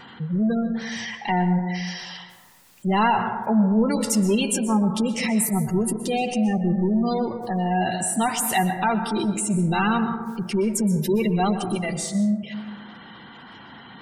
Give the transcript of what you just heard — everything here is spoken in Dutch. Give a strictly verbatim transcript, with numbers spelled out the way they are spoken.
voelen. En ja, om gewoon ook te weten van oké, okay, ik ga eens naar boven kijken, naar de hemel, uh, 's nachts en ah, oké, okay, ik zie de maan, ik weet ongeveer welke energie